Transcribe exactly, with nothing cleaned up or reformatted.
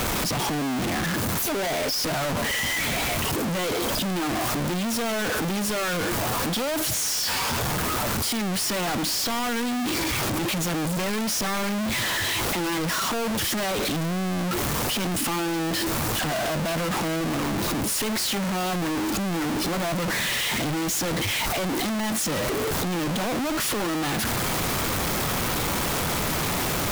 there's a home there. Right. So that, you know, these are these are gifts to say I'm sorry, because I'm very sorry, and I hope that you can find a, a better home, or fix your home, or, you know, whatever. And he said, and, and that's it. You know, don't look for him after.